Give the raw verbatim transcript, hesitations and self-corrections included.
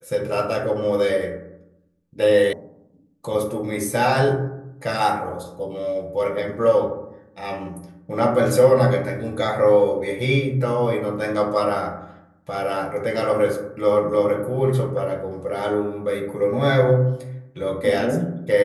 se trata como de, de customizar carros, como por ejemplo, am, una persona que tenga un carro viejito y no tenga para, para, no tenga los, res- los, los recursos para comprar un vehículo nuevo, lo que hace Ujú.